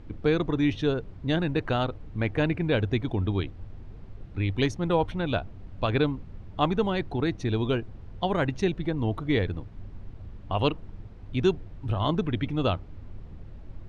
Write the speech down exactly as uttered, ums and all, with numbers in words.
Repair പ്രതീക്ഷിച്ച് ഞാൻ എൻ്റെ കാർ മെക്കാനിക്കിൻ്റെ അടുത്തേക്ക് കൊണ്ടുപോയി. റീപ്ലേസ്മെൻ്റ് ഓപ്ഷനല്ല, പകരം അമിതമായ കുറേ ചെലവുകൾ അവർ അടിച്ചേൽപ്പിക്കാൻ നോക്കുകയായിരുന്നു. അവർ ഇത് ഭ്രാന്ത് പിടിപ്പിക്കുന്നതാണ്.